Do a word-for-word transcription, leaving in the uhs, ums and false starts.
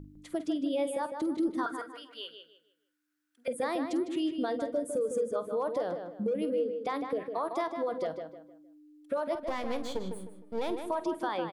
twenty D S up to two thousand P P A. Designed to treat multiple sources of water, borewell, tanker or tap water. Product dimensions: length forty-five,